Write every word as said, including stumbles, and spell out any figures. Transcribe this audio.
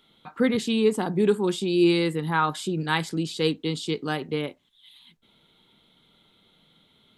pretty she is, how beautiful she is, and how she nicely shaped and shit like that.